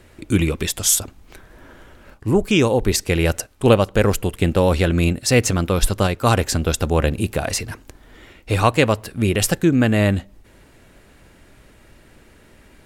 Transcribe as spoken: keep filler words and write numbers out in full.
yliopistossa. Lukio-opiskelijat tulevat perustutkinto-ohjelmiin seitsemäntoista tai kahdeksantoista vuoden ikäisinä. He hakevat viidestä kymmeneen